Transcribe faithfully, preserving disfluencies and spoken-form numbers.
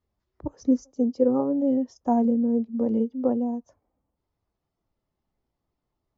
После стентированные стали ноги болеть болят.